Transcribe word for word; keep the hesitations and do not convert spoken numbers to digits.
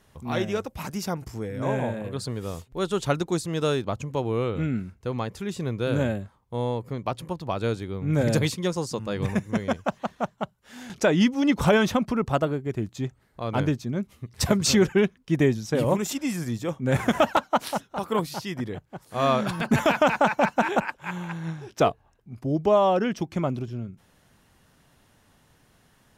네. 아이디가 또 바디 샴푸예요. 네. 그렇습니다. 왜 저 잘 듣고 있습니다. 이 맞춤법을 음. 대부분 많이 틀리시는데 네. 어, 그 맞춤법도 맞아요 지금. 네. 굉장히 신경 써서 썼다 이거는 분명히. 자, 이분이 과연 샴푸를 받아가게 될지 아, 네. 안 될지는 잠시 후를 기대해 주세요. 이분은 씨디들이죠. 네. 박근홍 씨 씨디를. 아. 자, 모발을 좋게 만들어주는